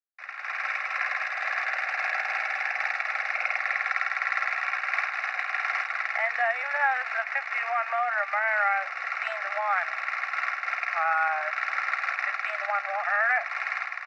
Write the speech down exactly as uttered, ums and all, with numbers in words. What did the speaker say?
And uh, even though this is a fifty to one motor, mine runs fifteen to one. Uh, fifteen to one won't hurt it.